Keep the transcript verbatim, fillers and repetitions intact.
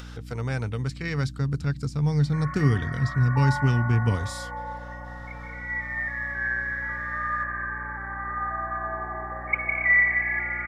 Fenomenen de beskriver ska betraktas av många som naturliga. Sådana här boys will be boys.